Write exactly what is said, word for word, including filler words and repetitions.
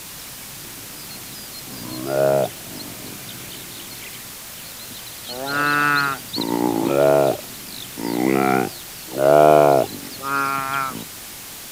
Uh, uh, uh, uh.